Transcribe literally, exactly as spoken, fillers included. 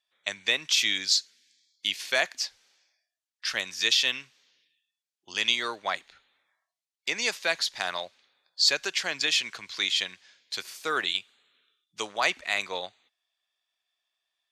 and then choose Effect, Transition, Linear Wipe. In the Effects panel, set the transition completion to thirty, the wipe angle